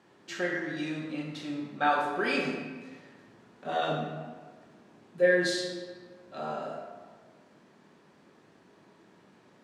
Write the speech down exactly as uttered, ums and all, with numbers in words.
trigger you into mouth breathing. Um, there's uh,